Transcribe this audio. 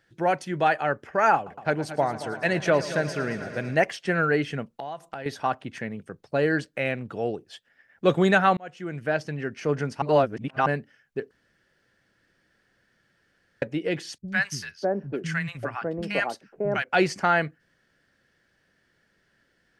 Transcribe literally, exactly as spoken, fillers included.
Brought to you by our proud title sponsor, N H L Sense Arena, the next generation of off-ice hockey training for players and goalies. Look, we know how much you invest in your children's hockey development. The expenses of training for hockey camps, right, ice time.